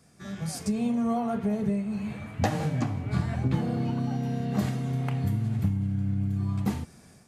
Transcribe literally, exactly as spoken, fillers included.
Steamroller, baby.